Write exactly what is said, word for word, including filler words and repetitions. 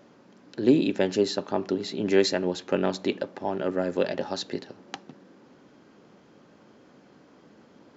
Lee eventually succumbed to his injuries and was pronounced dead upon arrival at the hospital.